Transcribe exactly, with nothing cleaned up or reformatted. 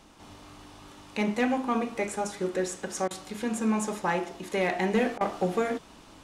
Can thermochromic textiles filters absorb different amounts of light if they are under or over